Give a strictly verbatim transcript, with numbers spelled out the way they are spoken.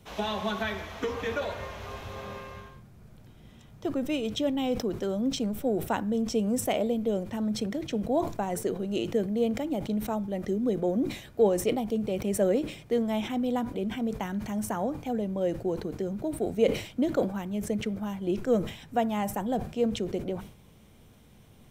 và hoàn thành đúng tiến độ. Thưa quý vị, trưa nay Thủ tướng Chính phủ Phạm Minh Chính sẽ lên đường thăm chính thức Trung Quốc và dự hội nghị thường niên các nhà tiên phong lần thứ mười bốn của Diễn đàn Kinh tế Thế giới từ ngày hai mươi lăm đến hai mươi tám tháng sáu theo lời mời của Thủ tướng Quốc vụ viện nước Cộng hòa Nhân dân Trung Hoa Lý Cường và nhà sáng lập kiêm Chủ tịch điều hành